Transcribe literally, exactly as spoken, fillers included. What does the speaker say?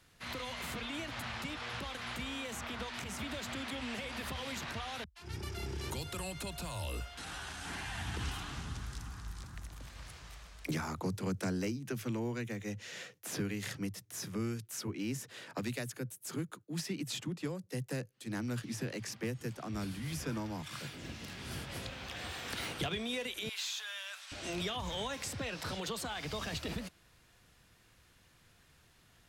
Verliert die Partie, es gibt auch kein Videostudium, nein, der Fall ist klar. Gotteron Total. Ja, Gotteron hat leider verloren gegen Zürich mit zwei zu eins. Aber wir gehen jetzt gerade zurück raus ins Studio. Dort wird nämlich unser Experte die Analyse noch machen. Ja, bei mir ist äh, ja auch Experte, kann man schon sagen. Doch, hast du